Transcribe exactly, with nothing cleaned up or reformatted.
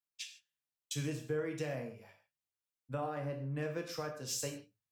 To this very day, though I had never tried to Satan